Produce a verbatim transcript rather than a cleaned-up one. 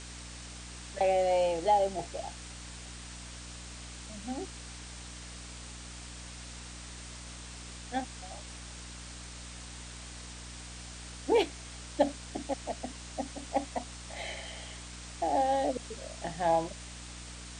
La de, la de búsqueda. Ujú. Ajá. Ay, ajá.